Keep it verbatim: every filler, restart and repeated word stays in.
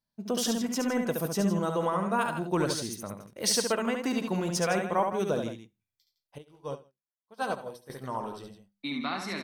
Sto semplicemente facendo una domanda a Google Assistant e se permetti ricomincerai proprio da lì. Hey Google, cos'è la voice technology? In base al